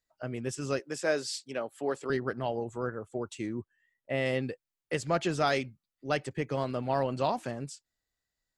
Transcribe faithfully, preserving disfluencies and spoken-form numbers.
I mean, this is like, this has, you know, four three written all over it, or four two. And as much as I like to pick on the Marlins offense,